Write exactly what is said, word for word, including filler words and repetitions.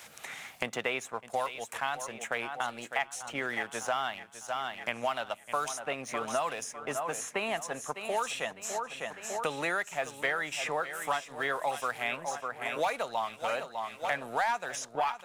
In today's report, we'll concentrate on the exterior design. And one of the first things you'll notice is the stance and proportions. The Lyriq has very short front and rear overhangs, quite a long hood, and rather squat